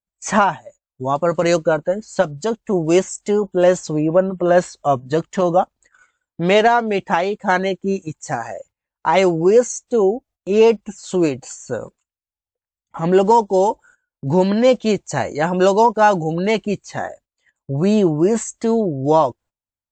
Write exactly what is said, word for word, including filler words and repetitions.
छा है, वहां पर प्रयोग करते हैं। Subject wished plus we one plus object होगा। मेरा मिठाई खाने की इच्छा है, I wish to eat sweets. हम लोगों को घूमने की इच्छा है या हम लोगों का घूमने की इच्छा है, वी विश टू वॉक